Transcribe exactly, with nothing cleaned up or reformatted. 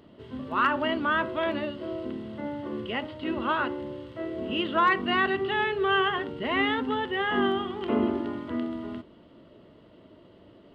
Why, when my furnace gets too hot, he's right there to turn my damper down.